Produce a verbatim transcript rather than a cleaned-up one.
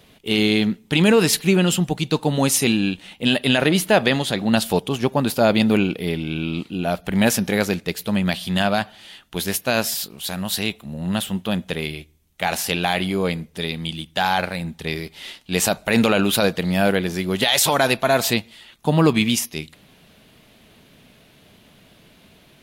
Eh, primero descríbenos un poquito cómo es el... En la, en la revista vemos algunas fotos. Yo cuando estaba viendo el, el, las primeras entregas del texto me imaginaba pues de estas, o sea, no sé, como un asunto entre carcelario, entre militar, entre les prendo la luz a determinada hora y les digo, ya es hora de pararse. ¿Cómo lo viviste?